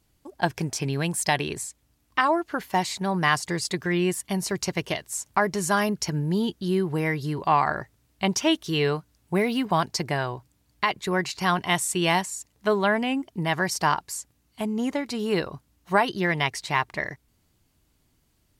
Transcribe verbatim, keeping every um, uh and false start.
of continuing studies. Our professional master's degrees and certificates are designed to meet you where you are and take you where you want to go. At Georgetown S C S, the learning never stops, and neither do you. Write your next chapter.